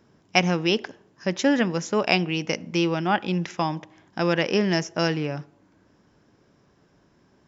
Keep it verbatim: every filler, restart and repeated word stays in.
At her wake, her children were so angry that they were not informed about her illness earlier